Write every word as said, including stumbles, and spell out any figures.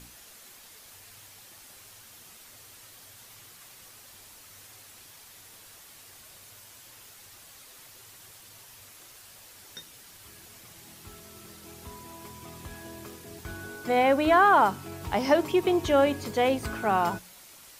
There we are. I hope you've enjoyed today's craft.